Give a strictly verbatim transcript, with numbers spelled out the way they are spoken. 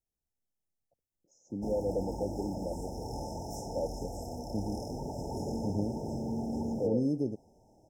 Simeone da mesela Griezmann belki. Hı hı. Hı hı. Onu iyi dedim.